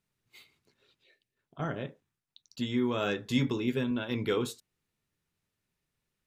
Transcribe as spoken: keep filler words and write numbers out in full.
All right. Do you uh, do you believe in in ghosts?